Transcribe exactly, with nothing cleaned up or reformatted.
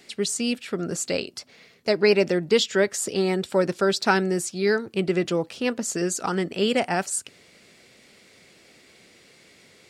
received from the state that rated their districts and, for the first time this year, individual campuses on an A to F scale.